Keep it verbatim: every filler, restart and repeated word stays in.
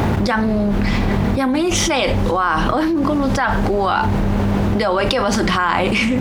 ยังยังไม่เสร็จว่ะเอ้ยมันก็รู้จักกูอะเดี๋ยวไว้เก็บวันสุดท้าย